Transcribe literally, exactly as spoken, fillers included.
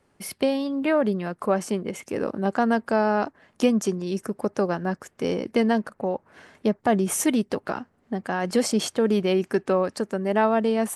スペイン料理には詳しいんですけど、なかなか現地に行くことがなくて、で、なんかこう、やっぱりスリとか、なんか女子一人で行くとちょっと狙われやす